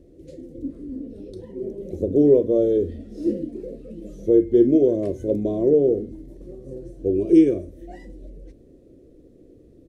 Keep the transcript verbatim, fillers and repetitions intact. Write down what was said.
Fakula kai fai pemua fa malo ponga ia